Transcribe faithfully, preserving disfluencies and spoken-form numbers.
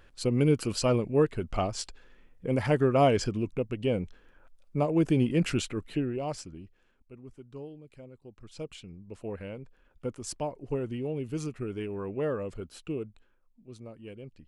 Some minutes of silent work had passed, and the haggard eyes had looked up again, not with any interest or curiosity, but with a dull mechanical perception beforehand that the spot where the only visitor they were aware of had stood was not yet empty.